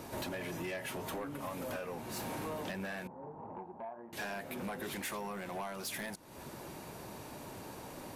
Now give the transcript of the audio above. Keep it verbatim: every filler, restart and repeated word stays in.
to measure the actual torque on the pedals. And then there's a battery pack, a microcontroller, and a wireless transmitter.